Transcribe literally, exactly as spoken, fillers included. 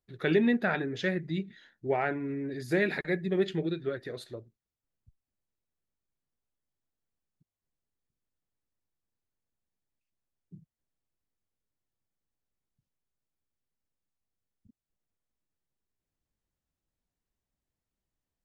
كلمني انت عن المشاهد دي، وعن ازاي الحاجات دي ما بقتش موجوده دلوقتي اصلا.